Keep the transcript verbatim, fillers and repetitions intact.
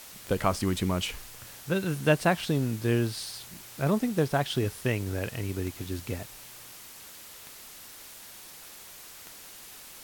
that cost you way too much. That's actually, there's, I don't think there's actually a thing that anybody could just get.